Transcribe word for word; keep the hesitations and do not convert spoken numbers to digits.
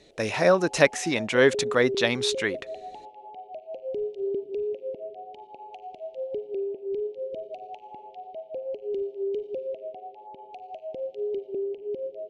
They hailed a taxi and drove to Great James Street.